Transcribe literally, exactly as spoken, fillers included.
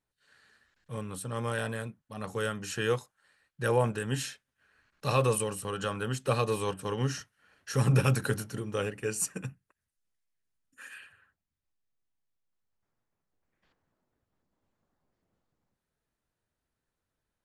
Ondan sonra ama yani bana koyan bir şey yok. Devam demiş. Daha da zor soracağım demiş. Daha da zor sormuş. Şu an daha da kötü durumda herkes.